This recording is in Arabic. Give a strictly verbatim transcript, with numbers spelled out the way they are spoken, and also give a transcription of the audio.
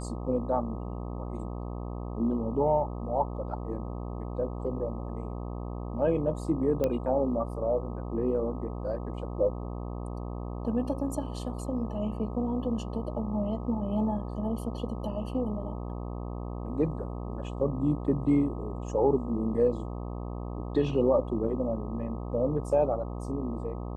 بس يكون الدعم وحيد، وإن الموضوع معقد أحيانا محتاج خبرة مهنية. المعالج النفسي بيقدر يتعامل مع الصراعات الداخلية ويواجه التعافي بشكل أفضل. طب انت تنصح الشخص المتعافي يكون عنده نشاطات او هوايات معينة خلال فترة التعافي ولا لا؟ جدا، النشاطات دي بتدي شعور بالإنجاز وبتشغل وقته بعيدا عن الإدمان، كمان بتساعد على تحسين المزاج.